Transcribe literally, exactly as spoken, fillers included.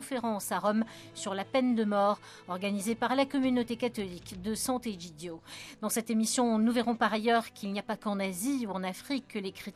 conférence à Rome sur la peine de mort organisée par la communauté catholique de Sant'Egidio. Dans cette émission, nous verrons par ailleurs qu'il n'y a pas qu'en Asie ou en Afrique que les chrétiens